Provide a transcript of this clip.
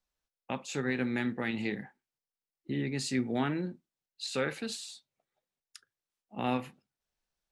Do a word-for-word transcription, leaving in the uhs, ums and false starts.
obturator membrane here. Here you can see one surface of